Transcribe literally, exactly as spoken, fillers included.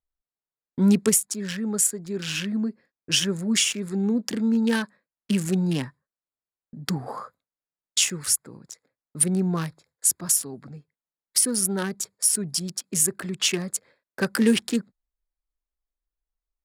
непостижимо содержимый, живущий внутрь меня и вне. Дух. Чувствовать, внимать способный. Все знать, судить и заключать, как легкий